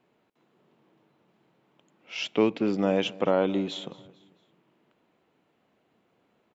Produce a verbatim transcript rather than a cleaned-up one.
что ты знаешь про алису